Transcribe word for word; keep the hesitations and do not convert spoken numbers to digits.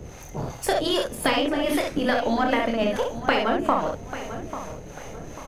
So ఈ side wise ఇలా overlapping అయితే పై వన్ ఫామ్ అవుతుంది.